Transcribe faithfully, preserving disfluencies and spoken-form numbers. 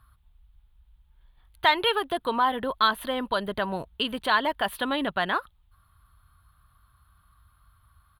తండ్రివద్ద కుమారుడు ఆశ్రయం పొందటము ఇది చాలా కష్టమైన పనా?